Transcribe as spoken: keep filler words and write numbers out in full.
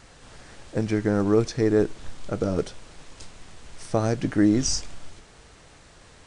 and you're going to rotate it about five degrees.